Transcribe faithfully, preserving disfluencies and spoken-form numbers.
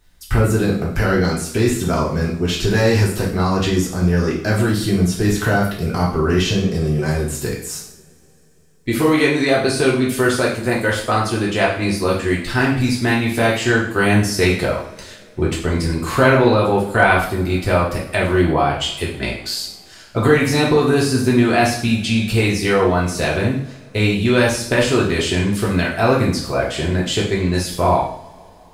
president of Paragon Space Development, which today has technologies on nearly every human spacecraft in operation in the United States. Before we get into the episode, we'd first like to thank our sponsor, the Japanese luxury timepiece manufacturer Grand Seiko, which brings an incredible level of craft and detail to every watch it makes. A great example of this is the new S B G K zero one seven, a U S special edition from their Elegance collection that's shipping this fall.